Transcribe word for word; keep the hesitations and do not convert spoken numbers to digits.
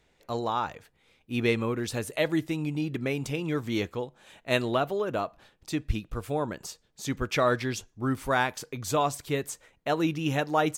alive. eBay Motors has everything you need to maintain your vehicle and level it up to peak performance. Superchargers, roof racks, exhaust kits, L E D headlights,